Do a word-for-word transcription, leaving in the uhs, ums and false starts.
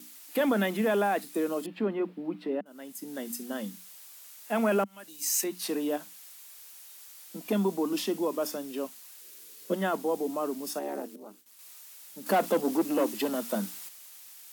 Kemgbe Nigeria laghachitere n'ọchịchị onye kwuo uche ya na nineteen ninety-nine, enweela mmadụ ise chịrị ya. Nke mbụ bụ Olusegun Obasanjo, onye abụọ bụ Umaru Musa Yar'Adua, nke atọ bụ Goodluck Jonathan.